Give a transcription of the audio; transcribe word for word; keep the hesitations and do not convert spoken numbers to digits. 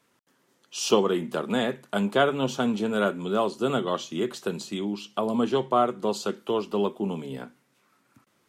Sobre Internet, encara no s'han generat models de negoci extensius a la major part dels sectors de l'economia.